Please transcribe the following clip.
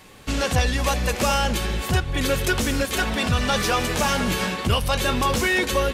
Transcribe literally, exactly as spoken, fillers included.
I tell you what the plan, stepping, stepping, stepping on the jump pan. No for them a weak, but